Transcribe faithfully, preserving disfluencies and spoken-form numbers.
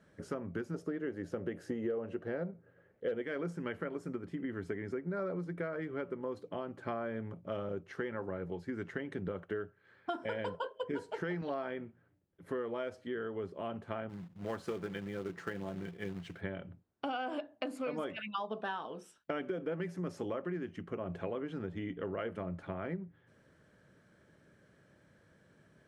some business leader? Is he some big C E O in Japan? And the guy listened, my friend listened to the T V for a second. He's like, no, that was the guy who had the most on-time uh, train arrivals. He's a train conductor. And his train line for last year was on time more so than any other train line in, in Japan. Uh, and so he's like, getting all the bows. Uh, that, that makes him a celebrity that you put on television, that he arrived on time.